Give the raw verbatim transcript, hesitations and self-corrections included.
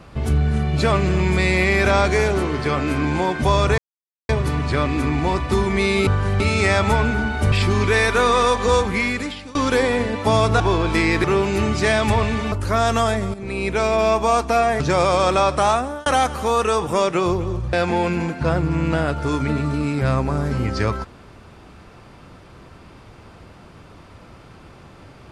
জন্মের আগেও জন্ম পরেও জন্ম তুমি এমন সুরেরও গভীর সুরে পদাবলীর রুণ যেমন কথা নয় নীরবতায় জলতা রাখর ভরো এমন কান্না তুমি আমায় যখন